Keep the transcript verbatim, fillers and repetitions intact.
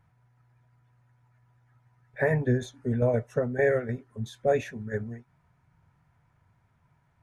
Pandas rely primarily on spatial memory.